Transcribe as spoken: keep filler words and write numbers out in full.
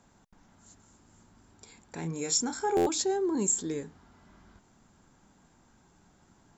конечно хорошие мысли